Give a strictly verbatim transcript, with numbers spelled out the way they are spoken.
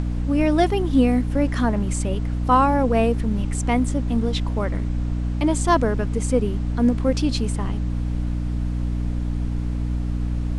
We are living here for economy's sake, far away from the expensive English Quarter, in a suburb of the city on the Portici side.